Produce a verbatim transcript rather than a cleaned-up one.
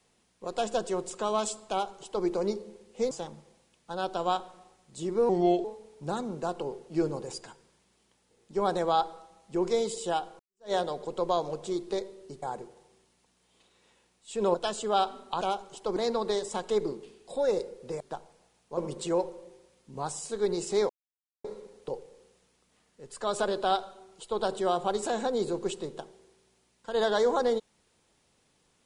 私たちを使わした人々に変遷。あなたは自分を何だというのですか。ヨハネは預言者イザヤの言葉を用いて言ってある。主の私はあら人々ので叫ぶ声であった。我が道をまっすぐにせよと。使わされた人たちはファリサイ派に属していた。彼らがヨハネに